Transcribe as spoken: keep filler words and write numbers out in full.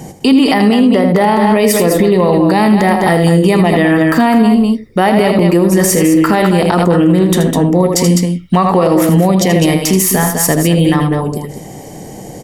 Idi Amin Dada, rais wa pili wa Uganda, aliingia madarakani baada ya kugeuza serikali ya Apollo Milton Obote mwaka wa elfu moja mia tisa sabini na moja.